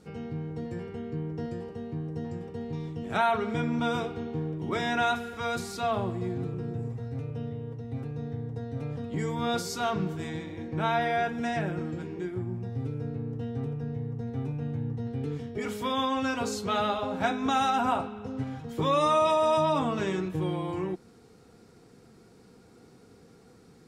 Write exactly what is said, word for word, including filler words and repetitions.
I remember when I first saw you. You were something I had never knew. Beautiful little smile had my heart falling for.